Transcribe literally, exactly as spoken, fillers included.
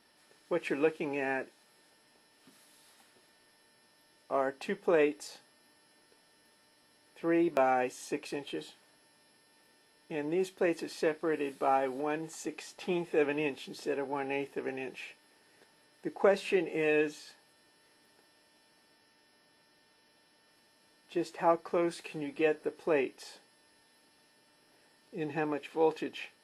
What you're looking at are two plates, three by six inches, and these plates are separated by one sixteenth of an inch instead of one eighth of an inch. The question is just how close can you get the plates and how much voltage